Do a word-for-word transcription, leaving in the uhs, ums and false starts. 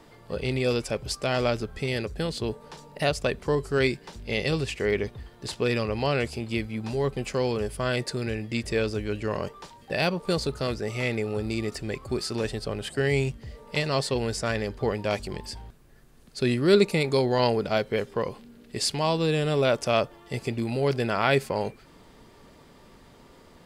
or any other type of stylizer pen or pencil, apps like Procreate and Illustrator displayed on the monitor can give you more control and fine-tuning the details of your drawing. The Apple Pencil comes in handy when needing to make quick selections on the screen and also when signing important documents. So you really can't go wrong with the iPad Pro. It's smaller than a laptop and can do more than an iPhone.